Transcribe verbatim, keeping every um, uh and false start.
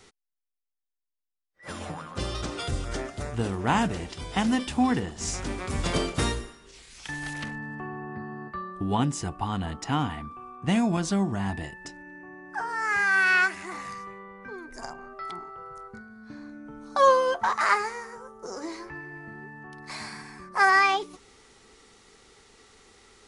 The Rabbit and the Tortoise. Once upon a time, there was a rabbit. I